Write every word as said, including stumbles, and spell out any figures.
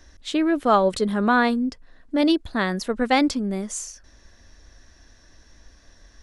She revolved in her mind many plans for preventing this.